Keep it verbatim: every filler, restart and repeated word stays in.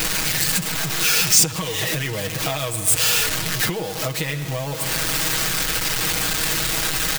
So anyway, um, cool. Okay, well.